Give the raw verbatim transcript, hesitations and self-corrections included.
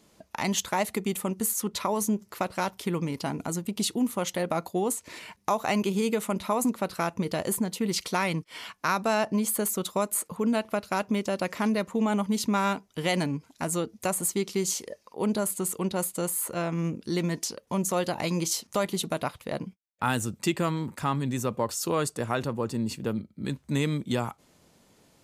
ein Streifgebiet von bis zu tausend Quadratkilometern, also wirklich unvorstellbar groß. Auch ein Gehege von tausend Quadratmeter ist natürlich klein, aber nichtsdestotrotz hundert Quadratmeter, da kann der Puma noch nicht mal rennen. Also das ist wirklich unterstes, unterstes ähm, Limit und sollte eigentlich deutlich überdacht werden. Also Tikam kam in dieser Box zu euch, der Halter wollte ihn nicht wieder mitnehmen. Ihr